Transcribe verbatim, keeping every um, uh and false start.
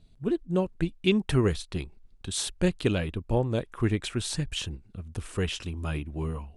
Would it not be interesting to speculate upon that critic's reception of the freshly made world?